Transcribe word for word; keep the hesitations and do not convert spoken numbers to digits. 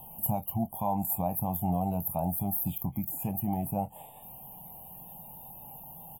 hat Hubraum zweitausendneunhundertdreiundfünfzig Kubikzentimeter.